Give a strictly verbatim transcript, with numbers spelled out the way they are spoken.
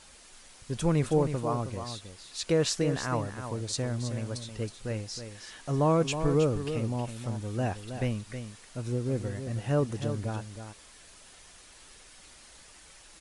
The twenty-fourth of August, scarcely an hour before the ceremony was to take place, a large pirogue came off from the left bank of the river and held the Jangada.